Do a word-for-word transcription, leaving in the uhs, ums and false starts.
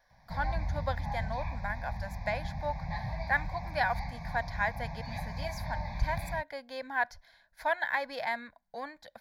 Konjunkturbericht der Notenbank, auf das Beige Book. Dann gucken wir auf die Quartalsergebnisse, die es von Tesla gegeben hat, von I B M und